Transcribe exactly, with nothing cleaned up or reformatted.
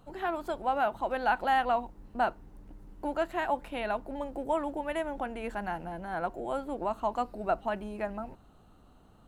กูแค่รู้สึกว่าแบบเขาเป็นรักแรกแล้วแบบกูก็แค่โอเคแล้วกูมึงกูก็รู้กูไม่ได้เป็นคนดีขนาดนั้นอ่ะแล้วกูก็รู้สึกว่าเขากับกูแบบพอดีกันมั้ง